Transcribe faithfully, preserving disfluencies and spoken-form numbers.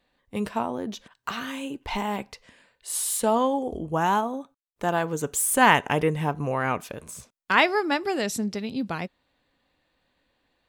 in college. I packed so well that I was upset I didn't have more outfits. I remember this, and didn't you buy?